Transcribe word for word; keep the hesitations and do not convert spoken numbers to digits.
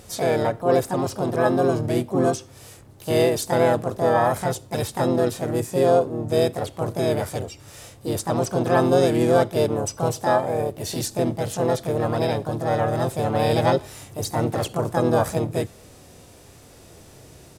en la cual estamos controlando los vehículos que están en el aeropuerto de Barajas prestando el servicio de transporte de viajeros. Y estamos controlando debido a que nos consta eh, que existen personas que de una manera en contra de la ordenanza y de una manera ilegal están transportando a gente